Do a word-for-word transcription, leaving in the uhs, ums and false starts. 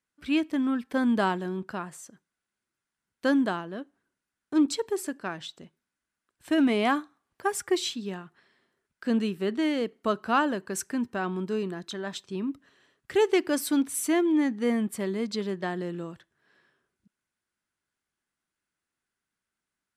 prietenul Tândală în casă. Tândală începe să caște. Femeia cască și ea. Când îi vede păcală căscând pe amândoi în același timp, crede că sunt semne de înțelegere de ale lor.